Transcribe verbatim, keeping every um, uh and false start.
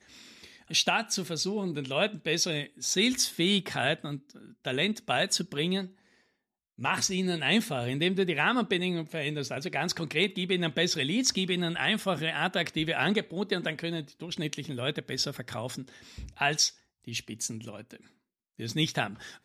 Statt zu versuchen, den Leuten bessere Sales-Fähigkeiten und Talent beizubringen, mach es ihnen einfach, indem du die Rahmenbedingungen veränderst. Also ganz konkret, gib ihnen bessere Leads, gib ihnen einfache, attraktive Angebote und dann können die durchschnittlichen Leute besser verkaufen als die Spitzenleute, die es nicht haben.